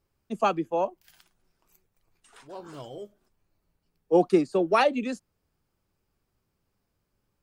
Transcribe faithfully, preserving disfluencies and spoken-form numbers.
far before? Well, no. Okay, so why did you